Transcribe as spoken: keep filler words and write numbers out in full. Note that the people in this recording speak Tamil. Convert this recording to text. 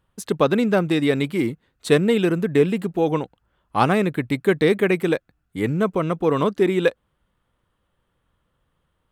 ஆகஸ்ட் பதினைந்தாம் தேதி அன்னிக்கு சென்னையில இருந்து டெல்லிக்கு போகணும், ஆனா எனக்கு டிக்கெட்டே கிடைக்கல, என்ன பண்ணப் போறேனோ தெரியல.